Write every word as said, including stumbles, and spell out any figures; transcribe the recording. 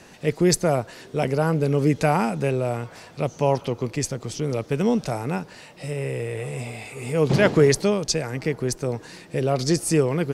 È questa la grande novità del rapporto con chi sta costruendo la Pedemontana e, e oltre a questo c'è anche questa elargizione.